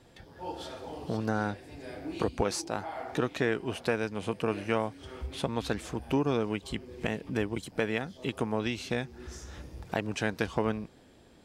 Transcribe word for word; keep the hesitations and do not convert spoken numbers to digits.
una propuesta. Creo que ustedes, nosotros, yo, somos el futuro de Wikipedia, de Wikipedia y como dije, hay mucha gente joven